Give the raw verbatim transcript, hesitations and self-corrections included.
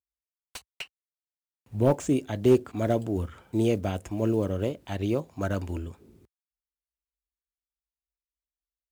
Boksi adek marabuor nie bath moluorore ariyo marambulu.